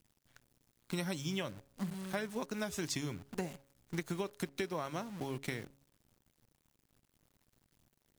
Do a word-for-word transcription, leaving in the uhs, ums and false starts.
그냥 한 이 년 음. 할부가 끝났을 즈음. 네. 근데 그것 그때도 아마 뭐 이렇게